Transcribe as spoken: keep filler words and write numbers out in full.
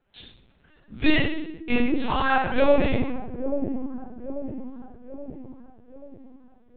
This is my